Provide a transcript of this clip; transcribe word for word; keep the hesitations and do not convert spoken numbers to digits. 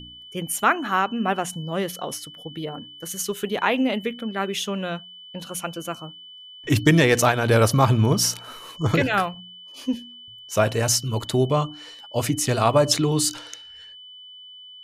den Zwang haben, mal was Neues auszuprobieren. Das ist so für die eigene Entwicklung, glaube ich, schon eine interessante Sache. Ich bin ja jetzt einer, der das machen muss. Genau. Seit ersten Oktober offiziell arbeitslos.